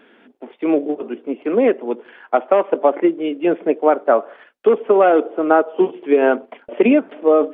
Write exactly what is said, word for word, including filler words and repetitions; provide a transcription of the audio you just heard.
по всему городу снесены. Это вот остался последний единственный квартал. То ссылаются на отсутствие средств в